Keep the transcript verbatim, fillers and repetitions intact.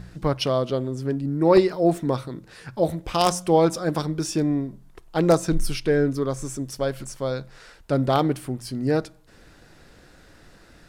Superchargern, also wenn die neu aufmachen, auch ein paar Stalls einfach ein bisschen anders hinzustellen, sodass es im Zweifelsfall dann damit funktioniert.